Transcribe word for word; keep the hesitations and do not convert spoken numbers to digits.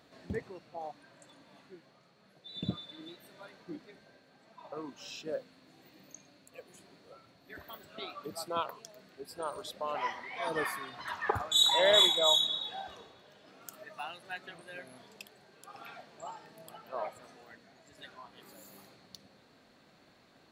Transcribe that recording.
Nick or Paul? You need somebody? Oh shit. Here comes Pete. It's not it's not responding. Oh, let's see. There we go. The finals match over there. Oh.